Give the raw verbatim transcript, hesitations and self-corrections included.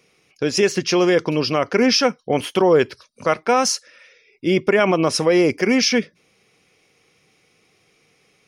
То есть, если человеку нужна крыша, он строит каркас и прямо на своей крыше